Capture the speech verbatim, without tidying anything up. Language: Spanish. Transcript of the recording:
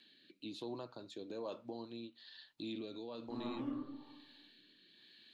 hizo una canción de Bad Bunny y luego Bad Bunny